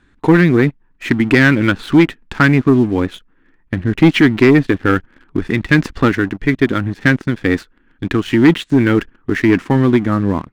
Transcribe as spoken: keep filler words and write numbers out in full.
Accordingly, she began in a sweet, tiny little voice, and her teacher gazed at her with intense pleasure depicted on his handsome face until she reached the note where she had formerly gone wrong.